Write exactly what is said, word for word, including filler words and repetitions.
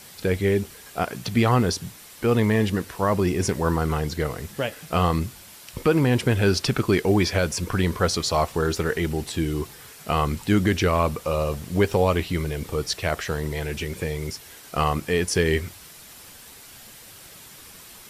decade. Uh, to be honest, building management probably isn't where my mind's going. Right. Um, building management has typically always had some pretty impressive softwares that are able to um, do a good job of, with a lot of human inputs, capturing, managing things. Um, it's a